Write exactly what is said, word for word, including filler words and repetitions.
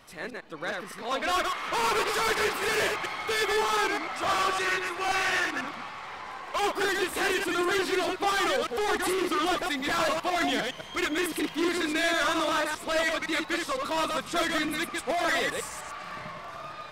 ten, the ref is calling it out. Oh, the Trojans did it! They won! Trojans win! Oak Ridge is headed to the regional final! Four teams are left in California! But a misconfusion there on the last play, but the official calls the Trojans victorious!